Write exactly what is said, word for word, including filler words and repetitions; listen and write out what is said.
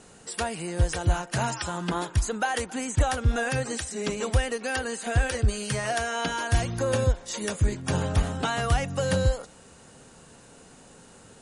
Right here is all I got, summer. Somebody please call emergency. The way the girl is hurting me, yeah. I like her, she a freak, my wife.